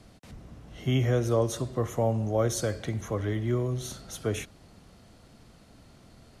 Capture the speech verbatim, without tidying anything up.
He has also performed voice acting for radio specials.